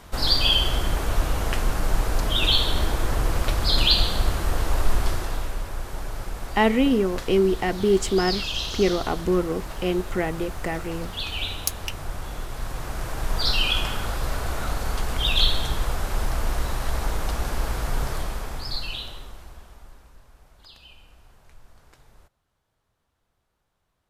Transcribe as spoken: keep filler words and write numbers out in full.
Ariyo ewi abich mar piero aboro en pradek gariyo.